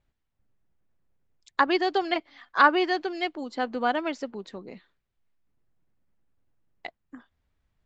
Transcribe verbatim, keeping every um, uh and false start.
अभी तो तुमने अभी तो तुमने पूछा, अब दोबारा मेरे से पूछोगे।